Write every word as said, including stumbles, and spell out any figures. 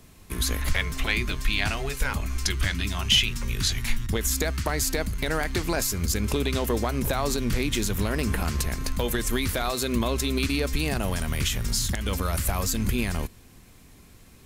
music and play the piano without depending on sheet music. With step-by-step interactive lessons including over one thousand pages of learning content, over three thousand multimedia piano animations, and over a thousand piano